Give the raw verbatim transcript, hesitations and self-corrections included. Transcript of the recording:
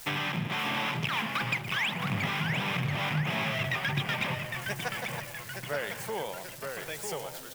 Very cool. Very Thanks cool. so much.